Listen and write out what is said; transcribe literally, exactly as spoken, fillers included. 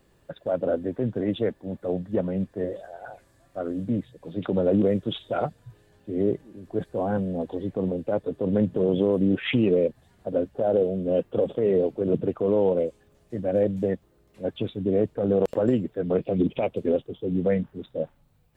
La squadra detentrice punta ovviamente a fare il bis, così come la Juventus sa che in questo anno così tormentato e tormentoso riuscire ad alzare un trofeo, quello tricolore, che darebbe l'accesso diretto all'Europa League, fermo restando il fatto che la stessa Juventus